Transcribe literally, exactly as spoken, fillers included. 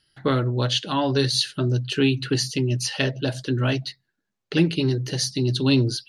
Blackbird watched all this from the tree, twisting its head left and right, blinking and testing its wings